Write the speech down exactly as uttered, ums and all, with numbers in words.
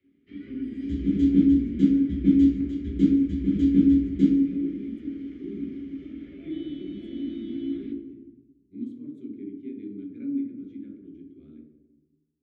Uno sforzo che richiede una grande capacità progettuale.